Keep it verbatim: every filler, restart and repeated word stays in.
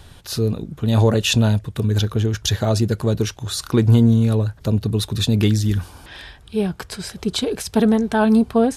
úplně horečné, potom bych řekl, že už přichází takové trošku sklidnění, ale tam to byl skutečně gejzír. Jak co se týče experimentální poezie?